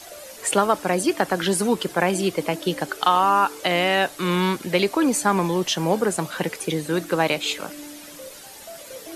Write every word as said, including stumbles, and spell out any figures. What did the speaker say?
Слова паразита, а также звуки паразиты, такие как а, э, м, далеко не самым лучшим образом характеризуют говорящего.